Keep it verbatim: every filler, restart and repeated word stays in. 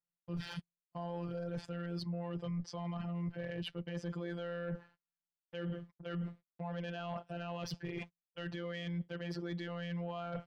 know that if there is more than what's on the homepage, but basically they're they're they're forming an L, an L S P. They're doing they're basically doing what